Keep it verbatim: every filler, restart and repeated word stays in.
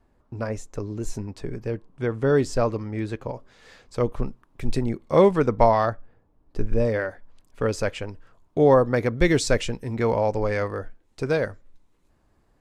nice to listen to. They're they're very seldom musical. So con- continue over the bar to there for a section, or make a bigger section and go all the way over to there.